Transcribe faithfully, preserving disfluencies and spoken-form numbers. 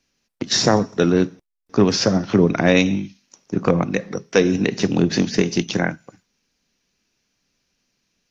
sau từ lực cơ sở luôn ai từ còn đẹp được tây để chừng mười xem xe chơi tràn